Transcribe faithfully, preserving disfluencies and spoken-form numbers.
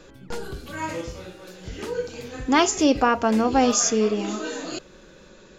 настя и папа новая серия